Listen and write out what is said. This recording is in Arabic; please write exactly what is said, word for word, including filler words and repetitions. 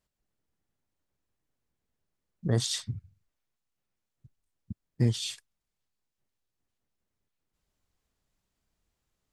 ماشي. ماشي.